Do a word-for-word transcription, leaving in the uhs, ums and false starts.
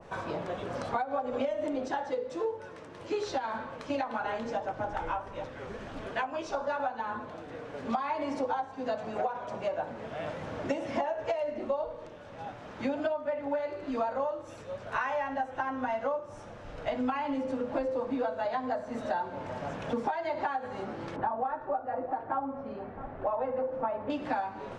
Kwa hivyo ni miezi michache tu, kisha kila mwananchi atapata afya. Na mwisho, Governor, mine is to ask you that we work together. This healthcare is devolved. You know very well your roles. I understand my roles. And mine is to request of you as a younger sister, tufanye kazi na watu wa Garissa County waweze kufaidika